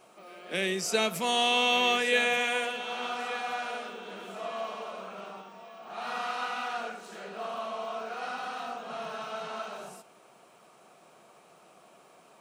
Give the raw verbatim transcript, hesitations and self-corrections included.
ای صفای